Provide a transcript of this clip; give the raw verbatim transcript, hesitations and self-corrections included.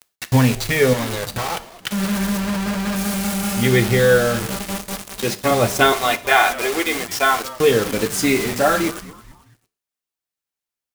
twenty-two on the top, you would hear just kind of a sound like that, but it wouldn't even sound as clear. But it's see, it's already